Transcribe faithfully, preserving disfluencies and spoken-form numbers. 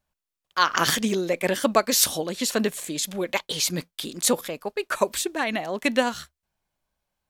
Ach, die lekkere gebakken scholletjes van de visboer, daar is mijn kind zo gek op. Ik koop ze bijna elke dag.